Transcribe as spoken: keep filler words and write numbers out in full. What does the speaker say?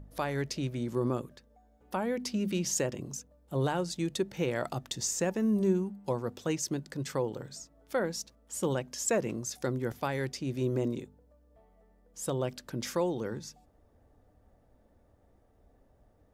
Fire T V Remote. Fire T V Settings allows you to pair up to seven new or replacement controllers. First, select Settings from your Fire T V menu. Select Controllers,